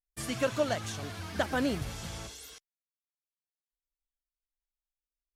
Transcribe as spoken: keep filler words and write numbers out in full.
Sticker Collection da Panini.